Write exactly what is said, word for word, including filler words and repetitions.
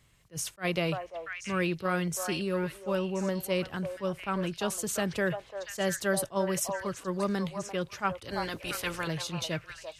this Friday. Marie Brown, C E O of Foyle Women's Aid and Foyle Family Justice Centre, says there's always support for women who feel trapped in an abusive relationship.